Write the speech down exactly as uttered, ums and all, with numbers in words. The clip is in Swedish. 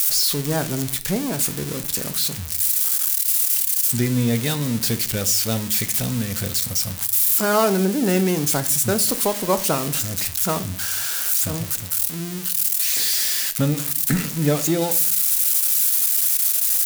så jävla mycket pengar för att bygga upp det också. Din egen tryckpress, vem fick den i skilsmässan? Ja, nej, men den är min faktiskt. Den står kvar på Gotland. Okay. Ja. Så. Mm. Men ja, jag,